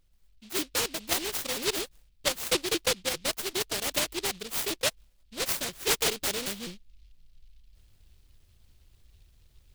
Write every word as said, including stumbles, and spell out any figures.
ଯୁବ ବିଜ୍ଞାନ ଶ୍ରେଣୀରେ ଟକ୍ସିଗୁଡ଼ିକ ବ୍ୟବଚ୍ଛେଦ କରାଯାଇଥିବା ଦୃଶ୍ୟକୁ ମୁଁ ସହ୍ୟ କରିପାରୁନାହିଁ।